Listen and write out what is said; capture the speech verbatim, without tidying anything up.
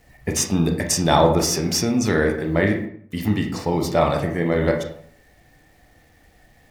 it's it's now The Simpsons, or it might even be closed down. I think they might have